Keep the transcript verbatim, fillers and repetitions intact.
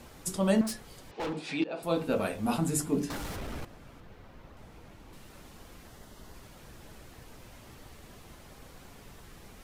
Instrument und viel Erfolg dabei. Machen Sie es gut.